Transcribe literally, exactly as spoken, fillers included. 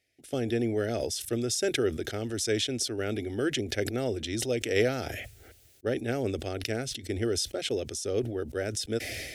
find anywhere else from the center of the conversation surrounding emerging technologies like A I. Right now on the podcast, you can hear a special episode where Brad Smith